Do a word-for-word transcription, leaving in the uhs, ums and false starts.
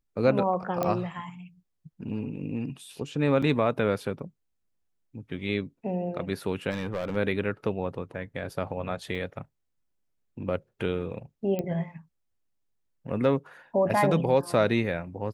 अगर मौका आ, मिल रहा है। हम्म, सोचने वाली बात है वैसे तो, क्योंकि हम्म। कभी सोचा नहीं इस बारे में। रिग्रेट तो बहुत होता है कि ऐसा होना चाहिए था, बट ये जो है मतलब होता ऐसे तो नहीं बहुत ना। सारी है, बहुत